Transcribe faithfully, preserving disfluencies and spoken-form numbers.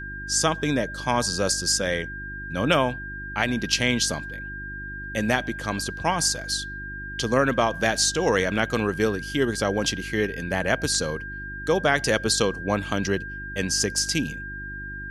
something that causes us to say, no, no, I need to change something. And that becomes the process. To learn about that story, I'm not going to reveal it here because I want you to hear it in that episode. Go back to episode one hundred sixteen.